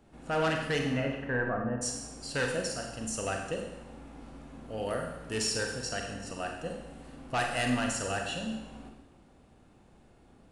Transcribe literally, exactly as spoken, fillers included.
If I want to create an edge curve on this surface, I can select it, or this surface, I can select it. If I end my selection,